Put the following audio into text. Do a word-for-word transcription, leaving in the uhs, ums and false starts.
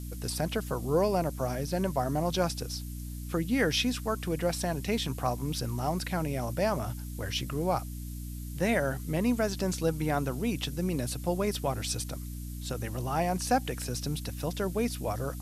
with the Center for Rural Enterprise and Environmental Justice. For years, she's worked to address sanitation problems in Lowndes County, Alabama, where she grew up. There, many residents live beyond the reach of the municipal wastewater system, so they rely on septic systems to filter wastewater